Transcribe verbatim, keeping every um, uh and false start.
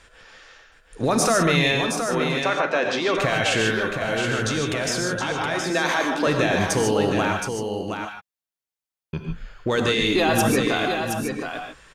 One Star Man, One Star Man. We talk about that geocacher, geocacher or geoguesser. I, I hadn't played that until lap, until lap, where they, yeah, that's a good time. Yeah, that's a good time.